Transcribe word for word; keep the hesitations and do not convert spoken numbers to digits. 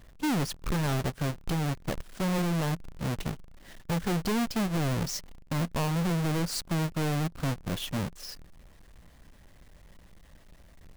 He was proud of her delicate, fairy-like beauty, of her dainty ways, and all her little schoolgirl accomplishments.